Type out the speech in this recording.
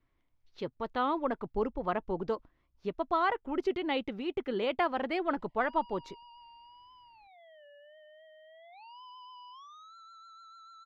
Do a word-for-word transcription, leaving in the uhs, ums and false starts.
எப்பதான் உனக்கு பொறுப்பு வரப்போகுதோ? எப்ப பாரு குடிச்சிட்டு நைட்டு வீட்டுக்கு லேட்டா வர்றதே உனக்கு பொழப்பா போச்சு.